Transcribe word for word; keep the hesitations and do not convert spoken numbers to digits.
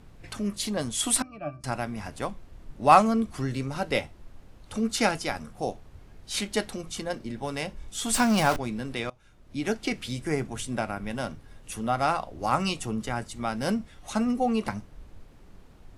통치는 수상이라는 사람이 하죠. 왕은 군림하되 통치하지 않고 실제 통치는 일본의 수상이 하고 있는데요. 이렇게 비교해 보신다라면은 주나라 왕이 존재하지만은 환공이 당